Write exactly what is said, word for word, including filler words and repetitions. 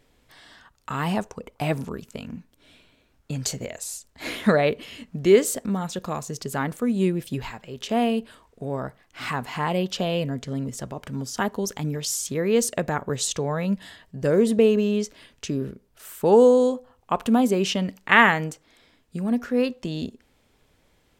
I have put everything into this, right? This masterclass is designed for you if you have H A or have had H A and are dealing with suboptimal cycles and you're serious about restoring those babies to full optimization and you want to create the